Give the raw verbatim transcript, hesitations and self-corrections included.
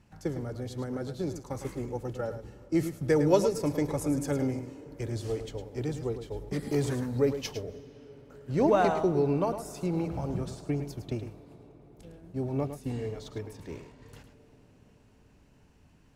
active imagination. My imagination is constantly in overdrive. If there wasn't something constantly telling me, it is Rachel, it is Rachel, it is Rachel, your wow. people will not see me on your screen today. You will not see me on your screen today.